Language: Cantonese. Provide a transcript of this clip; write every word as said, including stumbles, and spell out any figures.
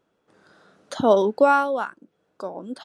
土瓜灣港鐵